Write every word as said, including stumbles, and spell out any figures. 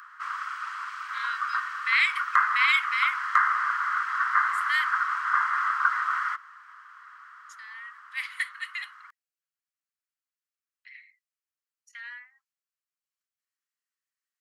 bed bed bed बिस्तर चार bed चार